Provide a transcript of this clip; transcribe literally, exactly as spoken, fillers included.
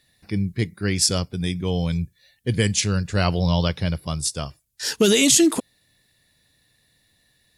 and pick Grace up, and they'd go and adventure and travel and all that kind of fun stuff. Well, the interesting